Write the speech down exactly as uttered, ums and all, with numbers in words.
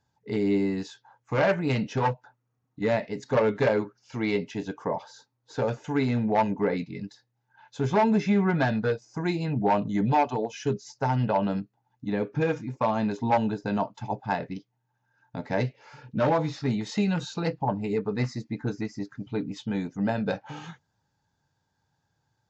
is for every inch up, yeah, it's got to go three inches across. So a three in one gradient. So as long as you remember three in one, your model should stand on them, you know, perfectly fine, as long as they're not top heavy. Okay, now obviously you've seen them slip on here, but this is because this is completely smooth. Remember,